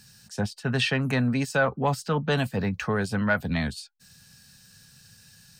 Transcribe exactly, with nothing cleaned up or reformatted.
access to the Schengen visa while still benefiting tourism revenues.